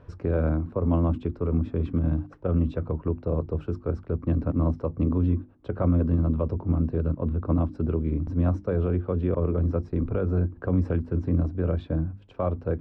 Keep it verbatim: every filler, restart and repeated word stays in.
Wszystkie formalności, które musieliśmy spełnić jako klub, to, to wszystko jest klepnięte na ostatni guzik. Czekamy jedynie na dwa dokumenty, jeden od wykonawcy, drugi z miasta. Jeżeli chodzi o organizację imprezy, komisja licencyjna zbiera się w czwartek.